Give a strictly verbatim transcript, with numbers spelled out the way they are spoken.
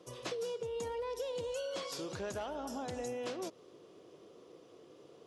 ಸುಖದ ಮಳೆ